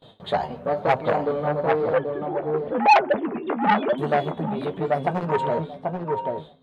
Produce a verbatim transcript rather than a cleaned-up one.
आंदोलनामध्ये जिल्हा बीजेपी चांगली गोष्ट आहे चांगली गोष्ट आहे